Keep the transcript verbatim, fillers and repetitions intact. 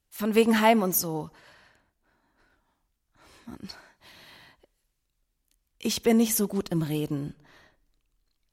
Von wegen Heim und so. Mann. Ich bin nicht so gut im Reden.